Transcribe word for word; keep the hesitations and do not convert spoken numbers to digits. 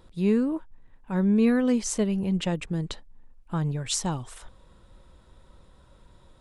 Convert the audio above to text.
You are merely sitting in judgment on yourself.